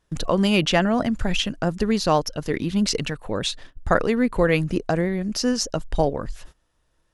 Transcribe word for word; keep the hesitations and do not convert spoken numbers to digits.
only a general impression of the result of their evening's intercourse, partly recording the utterances of Polwarth.